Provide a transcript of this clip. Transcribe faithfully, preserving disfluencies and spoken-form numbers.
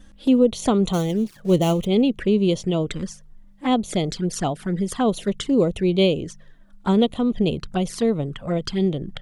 He would sometimes, without any previous notice, absent himself from his house for two or three days, unaccompanied by servant or attendant.